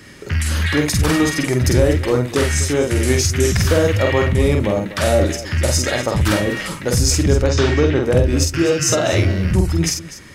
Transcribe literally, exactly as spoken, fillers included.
Bringst unlustigen Dreck und das wäre richtig fett, aber nee, Mann, ehrlich, lass es einfach bleiben. Und das ist hier der beste Wille, werde ich dir zeigen. Du bringst